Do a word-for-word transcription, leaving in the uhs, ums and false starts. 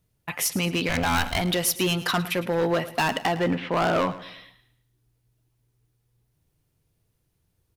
maybe you're not, and just being comfortable with that ebb and flow.